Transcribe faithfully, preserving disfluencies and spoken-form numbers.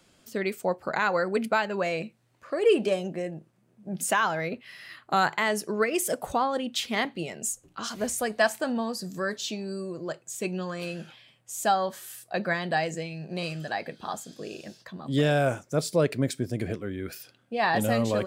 thirty-four per hour, which, by the way, pretty dang good salary, uh, as race equality champions. Oh, that's like, that's the most virtue like signaling, self-aggrandizing name that I could possibly come up yeah, with. Yeah, that's like, it makes me think of Hitler Youth. Yeah, you essentially. Know,